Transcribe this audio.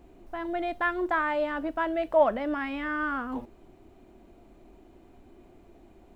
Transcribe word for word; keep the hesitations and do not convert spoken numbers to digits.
แป้งไม่ได้ตั้งใจอ่ะพี่ปั้นไม่โกรธได้ไหมอ่ะ